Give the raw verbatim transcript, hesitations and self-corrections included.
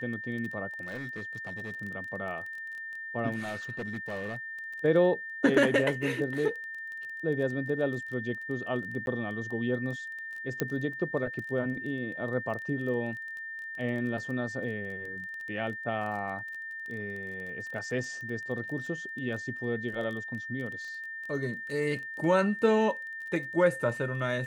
que no tienen ni para comer, entonces pues tampoco tendrán para, para una super licuadora. Pero eh, la idea es venderle, la idea es venderle a los proyectos, al, de, perdón, a los gobiernos este proyecto para que puedan eh, repartirlo en las zonas eh, de alta eh, escasez de estos recursos y así poder llegar a los consumidores. Ok, eh, ¿cuánto te cuesta hacer una de